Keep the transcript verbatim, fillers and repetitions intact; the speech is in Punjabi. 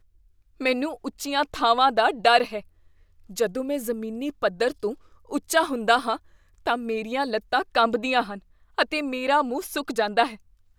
ਮੈਨੂੰ ਉੱਚੀਆਂ ਥਾਵਾਂ ਦਾ ਡਰ ਹੈ। ਜਦੋਂ ਮੈਂ ਜ਼ਮੀਨੀ ਪੱਧਰ ਤੋਂ ਉੱਚਾ ਹੁੰਦਾ ਹਾਂ ਤਾਂ ਮੇਰੀਆਂ ਲੱਤਾਂ ਕੰਬਦੀਆਂ ਹਨ ਅਤੇ ਮੇਰਾ ਮੂੰਹ ਸੁੱਕ ਜਾਂਦਾ ਹੈ।